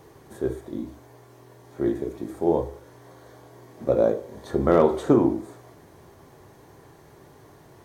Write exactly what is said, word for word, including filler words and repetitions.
fifty-three, fifty-four. But I, to Merrill Tuve,